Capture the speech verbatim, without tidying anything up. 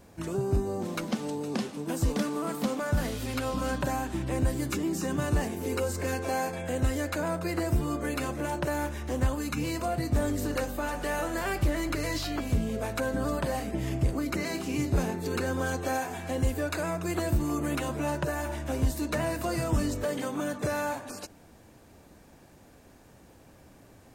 I say come out for my life, it no matter. And now you think say my life, it go scatter. And now you copy the food, bring your platter. And now we give all the thanks to the Father. And I can't get shit, but I know that. Can we take it back to the matter? And if you copy the food, bring your platter. I used to die for your waste and your matter.